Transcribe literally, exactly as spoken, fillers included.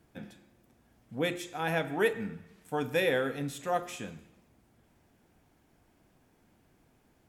which I have written for their instruction.